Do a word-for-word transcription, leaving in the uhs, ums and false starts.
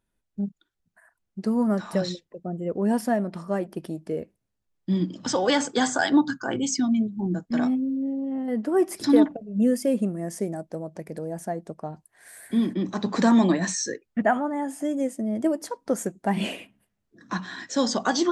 どうなっちゃうのっ確か、て感じで、お野菜も高いって聞いて。うん。そう、おやす、野菜も高いですよね、日本だったら。ねえ、ドイツ来てやっぱその、り乳製品も安いなって思ったけど、お野菜とか。うんうん。あと果物安い。果物安いですね。でもちょっと酸っぱい。あ、そうそう。味は